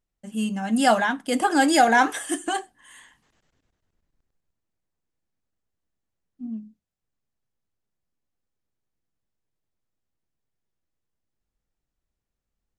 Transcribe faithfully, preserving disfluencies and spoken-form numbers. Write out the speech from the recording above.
Thì nó nhiều lắm, kiến thức nó nhiều lắm. Ừ.